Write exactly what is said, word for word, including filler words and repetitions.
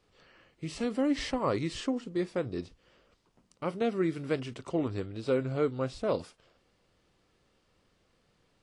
He's so very shy, he's sure to be offended. I've never even ventured to call on him in his own home myself.